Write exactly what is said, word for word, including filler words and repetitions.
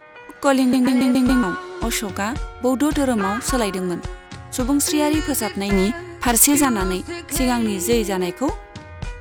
कलिंगआव अश'कआ बौद्ध धोरोमाव सोलायदोंमोन, सुबुंस्रियारि फोसाबनायनि फारसे जानानै सिगांनि जै जानायखौ